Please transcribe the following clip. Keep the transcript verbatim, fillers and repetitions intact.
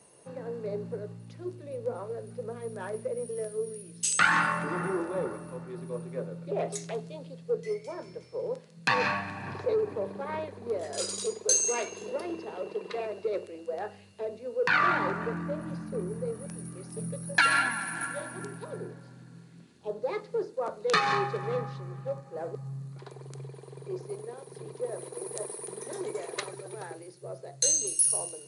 Young men for a totally wrong and, to my mind, very low reason. Will you do away with pop music altogether? Yes, I think it would be wonderful. So for five years it was wiped right out and banned everywhere, and you would find that very soon they wouldn't miss it because they wouldn't have it. And that was what led me to mention Hitler. This in Nazi Germany, that nowhere on the wireless was the only common